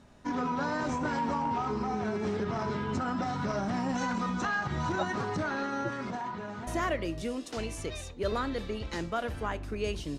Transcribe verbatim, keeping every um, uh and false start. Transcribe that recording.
Saturday, June twenty-sixth, Yolanda B. and Butterfly Creations